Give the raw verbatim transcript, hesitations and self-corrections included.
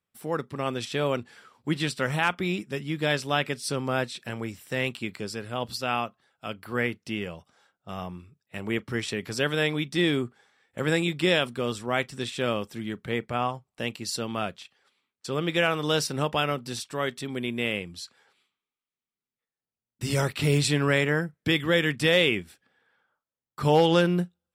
for to put on the show, and we just are happy that you guys like it so much, and we thank you because it helps out a great deal, um, and we appreciate it because everything we do, everything you give goes right to the show through your PayPal. Thank you so much. So let me go down the list and hope I don't destroy too many names. The Arcasian Raider, Big Raider Dave, Colin